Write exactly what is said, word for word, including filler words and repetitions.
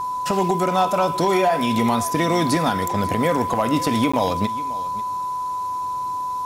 губернатора, то и они демонстрируют динамику. Например, руководитель ЕМО